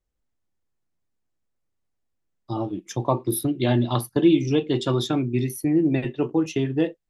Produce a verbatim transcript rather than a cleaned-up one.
Abi çok haklısın. Yani asgari ücretle çalışan birisinin metropol şehirde